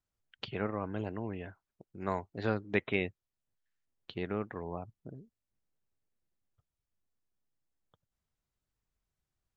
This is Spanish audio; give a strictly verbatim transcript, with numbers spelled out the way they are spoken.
Quiero robarme la novia. No, eso de que quiero robar.